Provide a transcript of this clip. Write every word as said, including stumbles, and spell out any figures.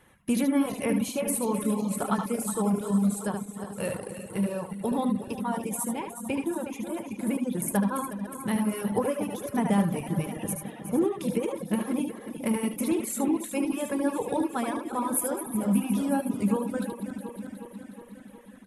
Birine bir şey sorduğumuzda, adres sorduğumuzda e, e, onun ifadesine belli ölçüde güveniriz. Daha e, oraya gitmeden de güveniriz. Bunun gibi e, hani e, direkt somut veriye dayalı olmayan bazı bilgi yolları